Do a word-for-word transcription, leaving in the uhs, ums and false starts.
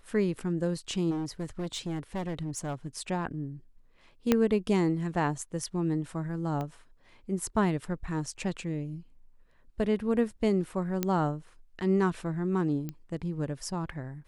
free from those chains with which he had fettered himself at Stratton, he would again have asked this woman for her love, in spite of her past treachery. But it would have been for her love, and not for her money, that he would have sought her.